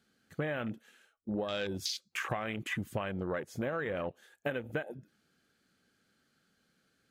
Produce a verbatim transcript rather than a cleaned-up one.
Command was trying to find the right scenario. And event-